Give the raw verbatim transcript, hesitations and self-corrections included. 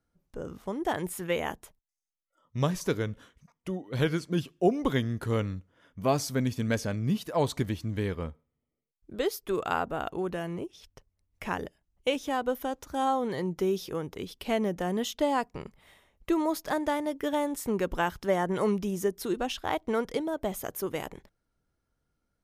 Bewundernswert. Meisterin, du hättest mich umbringen können. Was, wenn ich den Messern nicht ausgewichen wäre? Bist du aber, oder nicht? Kalle, ich habe Vertrauen in dich und ich kenne deine Stärken. Du musst an deine Grenzen gebracht werden, um diese zu überschreiten und immer besser zu werden.